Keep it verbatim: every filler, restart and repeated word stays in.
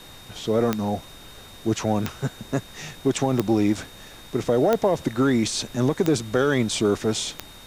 so I don't know which one, which one to believe. But if I wipe off the grease and look at this bearing surface,